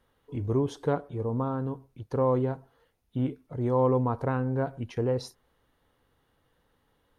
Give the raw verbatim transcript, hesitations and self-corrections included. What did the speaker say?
i Brusca, i Romano, i Troia, i Riolo Matranga, i Celesti.